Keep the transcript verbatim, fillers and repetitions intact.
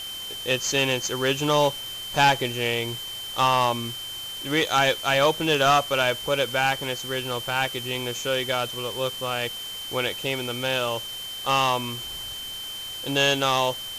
it's in its original packaging. Um, we, I, I opened it up, but I put it back in its original packaging to show you guys what it looked like when it came in the mail. Um, and then I'll